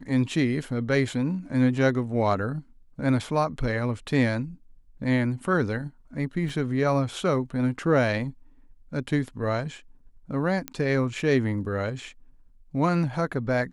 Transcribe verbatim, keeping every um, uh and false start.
in chief, a basin and a jug of water, and a slop pail of tin, and further, a piece of yellow soap in a tray, a toothbrush, a rat-tailed shaving brush, one huckaback